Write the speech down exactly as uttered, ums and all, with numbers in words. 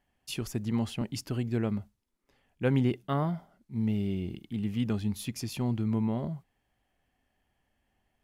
sur cette dimension historique de l'homme. L'homme, il est un, mais il vit dans une succession de moments.